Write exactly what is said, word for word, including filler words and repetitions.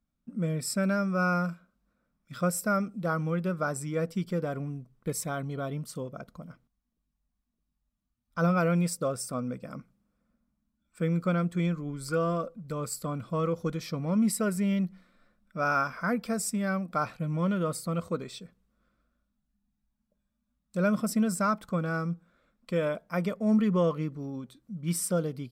مرسنم و میخواستم در مورد وضعیتی که در اون به سر میبریم صحبت کنم. الان قرار نیست داستان بگم. فکر میکنم تو این روزا داستانها رو خود شما میسازین و هر کسی هم قهرمان داستان خودشه. دلم میخواست اینو ضبط کنم که اگه عمری باقی بود، بیست سال دیگه،